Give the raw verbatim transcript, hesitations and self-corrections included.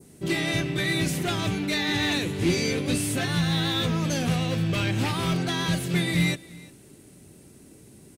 Keep me strong and hear the sound of my heart that's beating.